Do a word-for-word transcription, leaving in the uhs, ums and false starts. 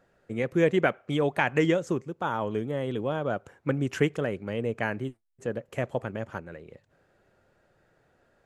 อย่างเงี้ยเพื่อที่แบบมีโอกาสได้เยอะสุดหรือเปล่าหรือไงหรือว่าแบบมันมีทริคอะไรอีกไหมในการที่จะแค่พ่อพันธุ์แม่พันธุ์อะไรอย่างเงี้ย